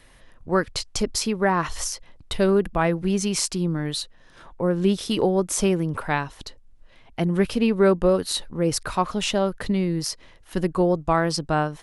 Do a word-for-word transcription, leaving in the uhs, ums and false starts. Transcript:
worked tipsy rafts towed by wheezy steamers or leaky old sailing craft, and rickety rowboats raced cockleshell canoes for the gold bars above.